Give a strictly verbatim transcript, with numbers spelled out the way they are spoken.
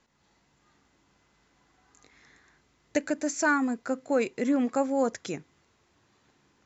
так это самый какой рюмка водки